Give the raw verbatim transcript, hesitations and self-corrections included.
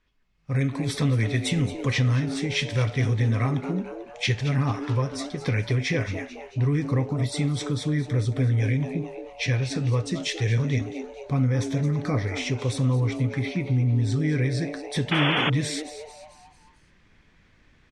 Ринку встановити ціну починається з четвертої години ранку четверга, двадцять третього червня. Другий крок офіційно скасує призупинення ринку через двадцять чотири години. Пан Вестермен каже, що постановочний підхід мінімізує ризик, цитую, «дис